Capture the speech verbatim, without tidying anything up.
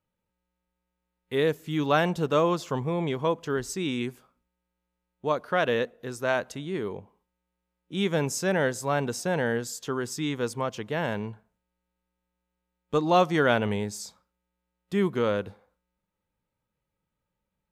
If you lend to those from whom you hope to receive, what credit is that to you? Even sinners lend to sinners to receive as much again. But love your enemies, do good,